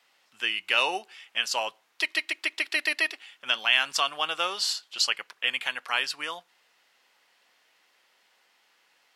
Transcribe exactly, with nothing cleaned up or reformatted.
the go, and it's all tick, tick, tick, tick, tick, tick, tick, tick, and then lands on one of those, just like a, any kind of prize wheel.